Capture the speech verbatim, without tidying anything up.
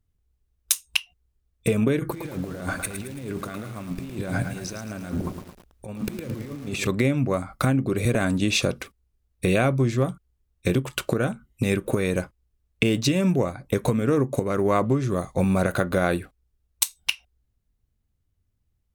Embwa erikwiragura eriyo neirukanga aha mupiira nezaana nagwo. Omupiira guri omu maisho g'embwa kandi guriho erangi ishatu: eya bujwa, erikutukura n'erikwera. Egi embwa ekomire orukoba rwa bujwa omu maraka gaayo.